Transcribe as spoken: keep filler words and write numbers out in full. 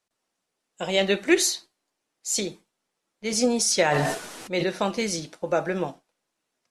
Rien de plus ? Si. Des initiales, mais de fantaisie, probablement.